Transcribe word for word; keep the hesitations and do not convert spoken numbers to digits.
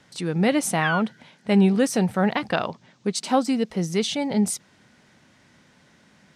You emit a sound, then you listen for an echo, which tells you the position and speed